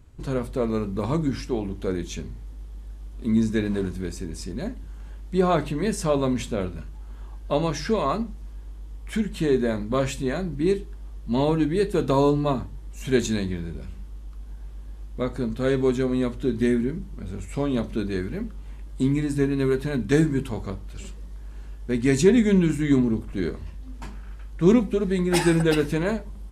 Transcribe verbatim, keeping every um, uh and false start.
taraftarları daha güçlü oldukları için İngilizlerin devleti vesilesiyle bir hakimiyet sağlamışlardı. Ama şu an Türkiye'den başlayan bir mağlubiyet ve dağılma sürecine girdiler. Bakın Tayyip Hocam'ın yaptığı devrim, mesela son yaptığı devrim, İngilizlerin devletine dev bir tokattır. Ve geceli gündüzlü yumrukluyor. Durup durup İngilizlerin devletine